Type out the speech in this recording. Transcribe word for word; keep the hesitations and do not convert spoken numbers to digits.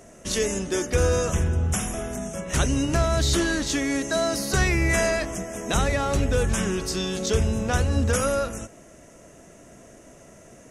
见的歌，看那逝去的岁月，那样的日子真难得。